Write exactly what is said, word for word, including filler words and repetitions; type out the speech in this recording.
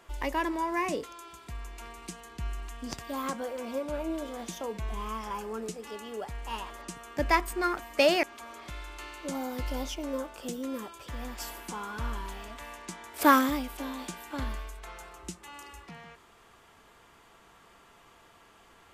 I got them all right. Yeah, but your handwritings are so bad, I wanted to give you an F. But that's not fair. Well, I guess you're not getting that P S five. Five, five, five.